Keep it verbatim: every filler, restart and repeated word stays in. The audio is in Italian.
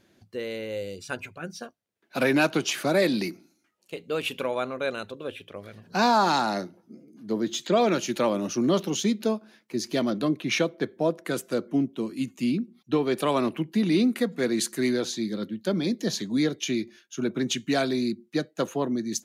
Sancio Panza, Renato Cifarelli. Che, dove ci trovano, Renato? Dove ci trovano? Ah, dove ci trovano? Ci trovano sul nostro sito che si chiama don chisciotte podcast punto it, dove trovano tutti i link per iscriversi gratuitamente e seguirci sulle principali piattaforme di